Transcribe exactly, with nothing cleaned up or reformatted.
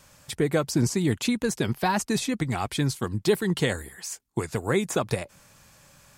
Pickups and see your cheapest and fastest shipping options from different carriers with rates up to